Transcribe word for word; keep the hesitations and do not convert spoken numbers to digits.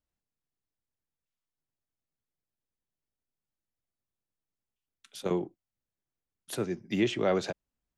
So, so the, the issue I was